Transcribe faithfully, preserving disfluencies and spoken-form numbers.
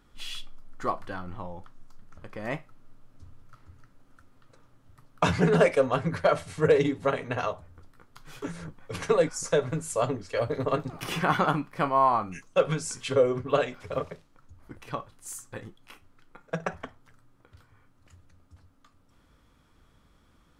drop down hole. Okay. I'm in like a Minecraft rave right now. I've got like seven songs going on. Come, come on. I have a strobe light going. For God's sake.